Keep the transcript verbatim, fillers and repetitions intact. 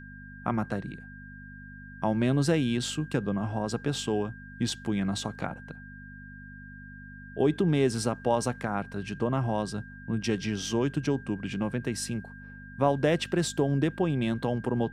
a mataria. Ao menos é isso que a Dona Rosa Pessoa expunha na sua carta. Oito meses após a carta de Dona Rosa, no dia dezoito de outubro de noventa e cinco, Valdete prestou um depoimento a um promotor